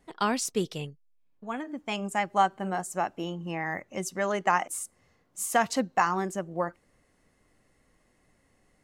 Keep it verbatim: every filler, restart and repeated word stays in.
are speaking. One of the things I've loved the most about being here is really that it's such a balance of work